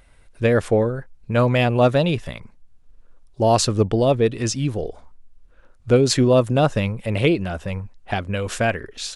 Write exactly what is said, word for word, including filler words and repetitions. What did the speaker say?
Therefore, no man love anything. Loss of the beloved is evil. Those who love nothing and hate nothing have no fetters.